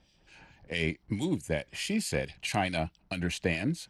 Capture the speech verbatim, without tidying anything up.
a move that she said China understands